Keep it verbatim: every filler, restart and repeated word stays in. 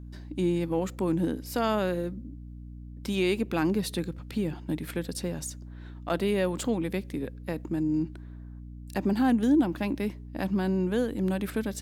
i vores boenhed, så øh, de er ikke blanke stykker papir, når de flytter til os. Og det er utrolig vigtigt, at man, at man har en viden omkring det. At man ved, at når de flytter til